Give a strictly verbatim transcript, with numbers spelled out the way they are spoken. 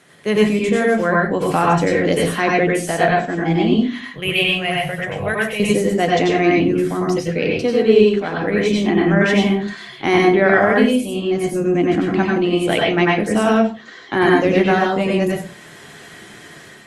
The future of work will foster this hybrid setup for many, leading with virtual workspaces that generate new forms of creativity, collaboration, and immersion. And you're already seeing this movement from companies like Microsoft. Um, they're developing this